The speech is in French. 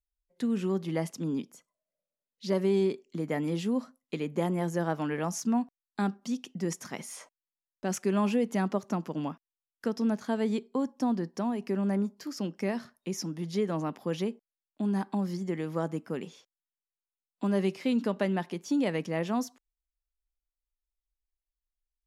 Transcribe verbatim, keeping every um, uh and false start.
toujours du last minute. J'avais, les derniers jours et les dernières heures avant le lancement, un pic de stress. Parce que l'enjeu était important pour moi. Quand on a travaillé autant de temps et que l'on a mis tout son cœur et son budget dans un projet, on a envie de le voir décoller. On avait créé une campagne marketing avec l'agence